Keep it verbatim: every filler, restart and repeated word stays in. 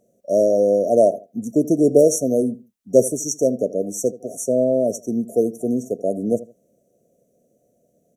Euh, alors, du côté des baisses, on a eu Dassault Systèmes qui a perdu sept pour cent, S T Microelectronics qui a perdu neuf pour cent.